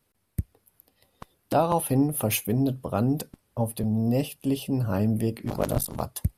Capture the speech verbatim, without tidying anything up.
Daraufhin verschwindet Brand auf dem nächtlichen Heimweg über das Watt.